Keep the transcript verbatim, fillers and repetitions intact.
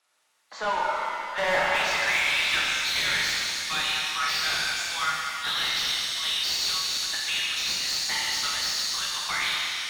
So, they're basically just terrorists fighting Russia for alleged links to the thing which is this anti-Semitic political party.